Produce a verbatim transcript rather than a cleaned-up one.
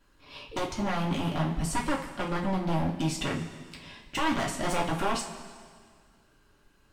eight to nine a.m. Pacific, eleven to noon Eastern. Join us as our diverse